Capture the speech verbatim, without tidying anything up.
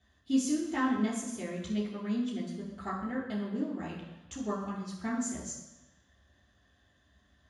He soon found it necessary to make arrangements with a carpenter and a wheelwright to work on his premises.